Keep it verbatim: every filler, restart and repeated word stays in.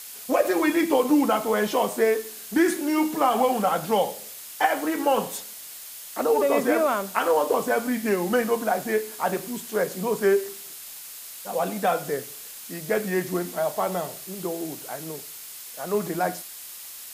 What do we need to do that to ensure, say, this new plan where we draw every month? I don't want to say, I don't want us every day. We may not be like, say, I dey put stress. You know, say, our leaders there, he get the age when my father now, he don't old, I know. I know they like